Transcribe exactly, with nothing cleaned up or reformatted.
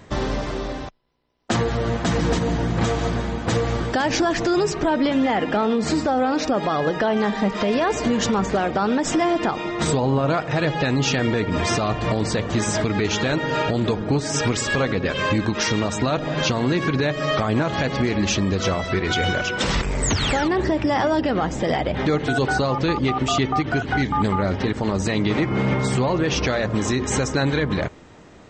Qarşılaşdığınız problemlər, qanunsuz davranışla bağlı qaynar xəttə yaz, hüquqşünaslardan məsləhət al. Suallara hər həftənin şənbə günü saat on səkkiz sıfır beşdən on doqquz sıfır sıfıra qədər hüquqşünaslar canlı efirdə qaynar xətt verilişində cavab verəcəklər. Qaynar xətlə əlaqə vasitələri dörd yüz otuz altı yetmiş yeddi qırx bir nömrəli telefona zəng edib sual və şikayətinizi səsləndirə bilər.